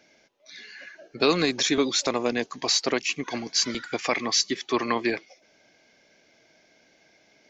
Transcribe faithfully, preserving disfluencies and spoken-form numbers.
Byl nejdříve ustanoven jako pastorační pomocník ve farnosti v Turnově.